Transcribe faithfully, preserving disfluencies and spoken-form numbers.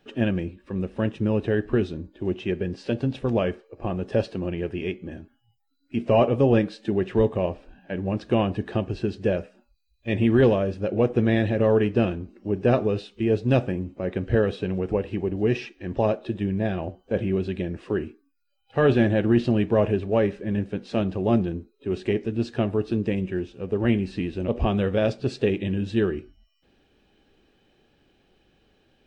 enemy from the French military prison to which he had been sentenced for life upon the testimony of the ape man. He thought of the lengths to which Rokoff had once gone to compass his death, and he realized that what the man had already done would doubtless be as nothing by comparison with what he would wish and plot to do now that he was again free. Tarzan had recently brought his wife and infant son to London to escape the discomforts and dangers of the rainy season upon their vast estate in Uziri.